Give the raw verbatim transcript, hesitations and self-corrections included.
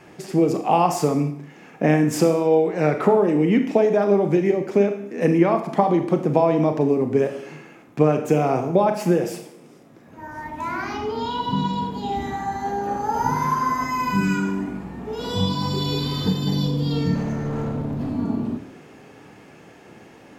It was awesome. And so, uh, Corey, will you play that little video clip? And you have to probably put the volume up a little bit. But uh, watch this.